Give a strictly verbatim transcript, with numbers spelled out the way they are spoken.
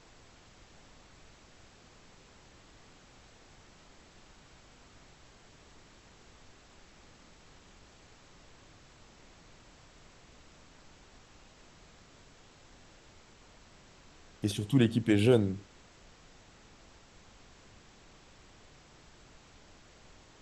Et surtout, l'équipe est jeune.